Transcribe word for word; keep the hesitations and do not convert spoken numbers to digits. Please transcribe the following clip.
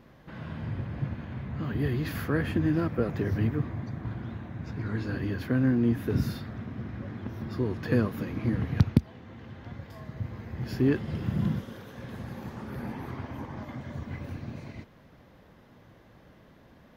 Oh yeah, he's freshening it up out there, people. Let's see, where's that? He is right underneath this, this little tail thing. Here we go. You see it?